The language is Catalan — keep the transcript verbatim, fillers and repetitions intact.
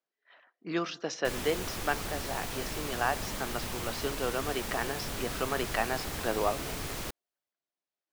Llurs descendents van casar i assimilats en les poblacions euroamericanes i afroamericanes gradualment.